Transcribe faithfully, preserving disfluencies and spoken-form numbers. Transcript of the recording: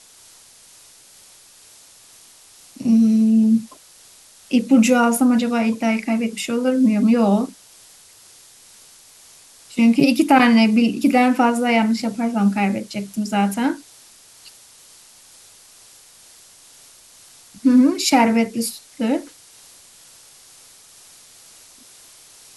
Hmm, ipucu alsam acaba iddiayı kaybetmiş olur muyum? Yok. Çünkü iki tane, bil- ikiden fazla yanlış yaparsam kaybedecektim zaten. Hı hı, şerbetli sütlü.